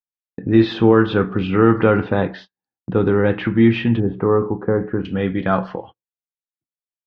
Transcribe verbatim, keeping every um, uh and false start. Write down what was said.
These swords are preserved artifacts, though their attribution to historical characters may be doubtful.